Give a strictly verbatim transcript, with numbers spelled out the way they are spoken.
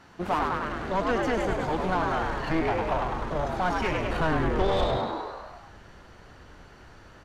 无法，我对这次投票呢很感动，我发现很多